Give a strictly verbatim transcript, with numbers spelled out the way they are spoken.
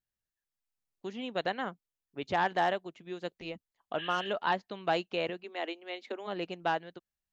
कुछ नहीं पता ना, विचारधारा कुछ भी हो सकती है। और मान लो आज तुम भाई कह रहे हो कि मैं अरेंज मैरिज करूंगा, लेकिन बाद में तुम